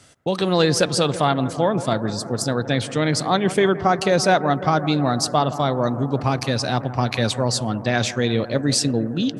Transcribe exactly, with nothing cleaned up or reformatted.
Welcome to the latest episode of Five on the Floor on the Five Reasons Sports Network. Thanks for joining us on your favorite podcast app. We're on Podbean, we're on Spotify, we're on Google Podcasts, Apple Podcasts. We're also on Dash Radio every single week.